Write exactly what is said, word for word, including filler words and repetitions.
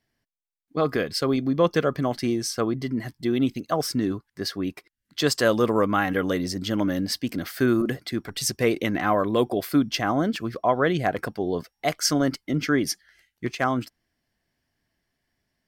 Well, good. So we, we both did our penalties, so we didn't have to do anything else new this week. Just a little reminder, ladies and gentlemen, speaking of food, to participate in our local food challenge. We've already had a couple of excellent entries. Your challenge